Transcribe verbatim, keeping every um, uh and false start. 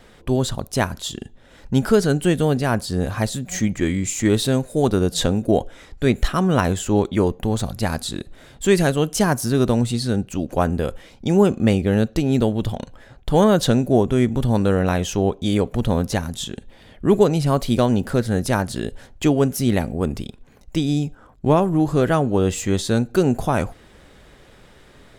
多少价值。你课程最终的价值还是取决于学生获得的成果对他们来说有多少价值，所以才说价值这个东西是很主观的，因为每个人的定义都不同，同样的成果对于不同的人来说也有不同的价值。如果你想要提高你课程的价值，就问自己两个问题。第一，我要如何让我的学生更快